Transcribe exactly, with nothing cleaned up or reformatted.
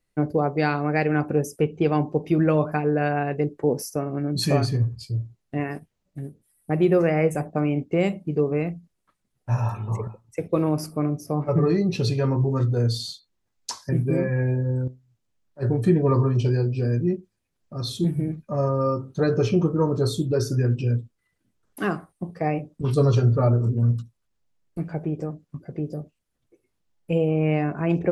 tu abbia magari una prospettiva un po' più local eh, del posto, no? Non Sì, so. sì, sì. Eh, eh. Ma di dove è esattamente? Di dove? Ah, Se, allora, se conosco, non so. la provincia si chiama Boumerdès ed Mhm, è ai confini con la provincia di Algeri, a, sud, mhm. a trentacinque chilometri a sud-est di Algeri, Ah, ok, in zona centrale praticamente. ho capito, ho capito. E hai in